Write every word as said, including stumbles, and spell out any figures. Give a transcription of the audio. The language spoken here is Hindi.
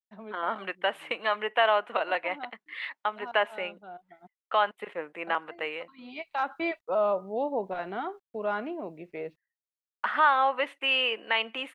अमृता हाँ अमृता अमृता सिंह, अमृता राव तो अलग है। हाँ हाँ अमृता हाँ सिंह। हाँ हाँ। कौन सी फिल्म थी, नाम अच्छा बताइए। तो ये काफी अ, वो होगा ना, पुरानी होगी फिर। हाँ ऑब्वियसली नाइन्टीज